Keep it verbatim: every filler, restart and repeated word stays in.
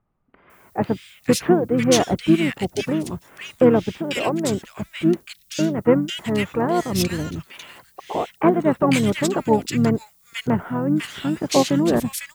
Altså, betød det her, at de ville få problemer? Eller betød det omvendt, at de, en af dem, havde sladret om et eller andet? Og alt det der står man jo og tænker på, men man har jo ingen chance for at finde ud af det.